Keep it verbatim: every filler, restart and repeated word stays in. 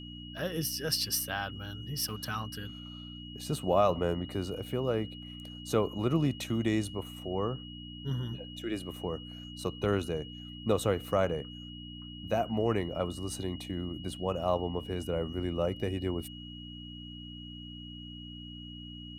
Uh, It's that's just sad, man. He's so talented. It's just wild, man, because I feel like so literally two days before, yeah, Mhm. two days before, so Thursday, no, sorry, Friday. That morning, I was listening to this one album of his that I really liked that he did with